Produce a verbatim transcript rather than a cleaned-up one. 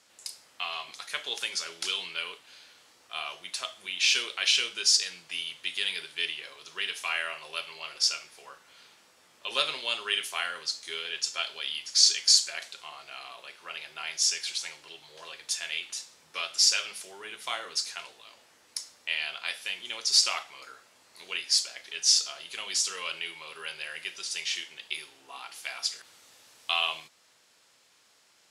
Um, a couple of things I will note. Uh, we t we show I showed this in the beginning of the video. The rate of fire on eleven one and a seven four. eleven one rate of fire was good. It's about what you'd expect on uh, like running a nine six or something a little more like a ten eight. But the seven four rate of fire was kind of low. And I think, you know, it's a stock motor. What do you expect? It's uh, you can always throw a new motor in there and get this thing shooting a lot faster. Um,